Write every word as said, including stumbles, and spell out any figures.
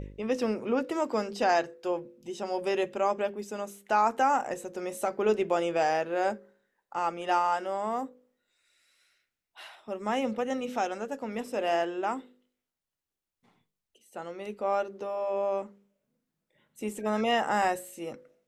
Invece un- l'ultimo concerto, diciamo vero e proprio a cui sono stata è stato mi sa quello di Bon Iver a Milano. Ormai un po' di anni fa ero andata con mia sorella. Chissà, non mi ricordo. Sì, secondo me, eh sì.